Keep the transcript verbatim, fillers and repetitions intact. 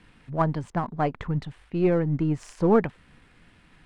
One does not like to interfere in these sort of